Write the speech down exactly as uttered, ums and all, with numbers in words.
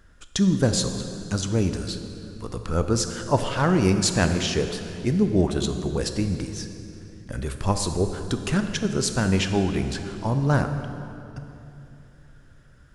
two vessels as raiders for the purpose of harrying Spanish ships in the waters of the West Indies, and if possible to capture the Spanish holdings on land.